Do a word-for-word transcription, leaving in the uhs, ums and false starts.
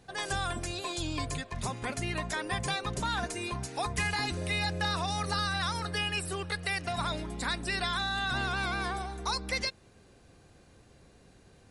ਕਿੱਥੋਂ ਫਿਰਦੀ ਰਕਾਨੇ ਟਾਈਮ ਭਾਲਦੀ ਉਹ ਕਿਹੜਾ ਇੱਕ ਅੱਧਾ ਹੋਰ ਲਾ ਆਉਣ ਦੇਣੀ ਸੂਟ ਤੇ ਦਵਾਉਂ ਝਾਂਜਰਾ।